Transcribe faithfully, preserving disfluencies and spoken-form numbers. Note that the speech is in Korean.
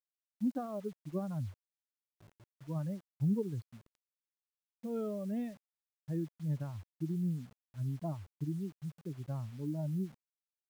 형사를 기관한 기관에 경고를 했습니다. 표현의 자유침해다, 그림이 아니다, 그림이 정치적이다, 논란이